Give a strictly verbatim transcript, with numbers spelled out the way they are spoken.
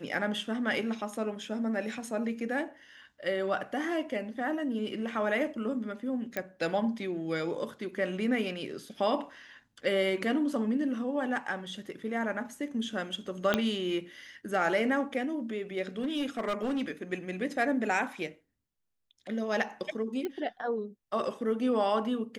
انا مش فاهمه ايه اللي حصل، ومش فاهمه انا ليه حصل لي كده. آه، وقتها كان فعلا يعني اللي حواليا كلهم بما فيهم كانت مامتي و- واختي، وكان لينا يعني صحاب. آه، كانوا مصممين اللي هو لا، مش هتقفلي على نفسك، مش ه- مش هتفضلي زعلانه، وكانوا بي- بياخدوني يخرجوني ب- بال- من البيت فعلا بالعافيه، اللي هو لا اخرجي. تفرق قوي. اه اخرجي واقعدي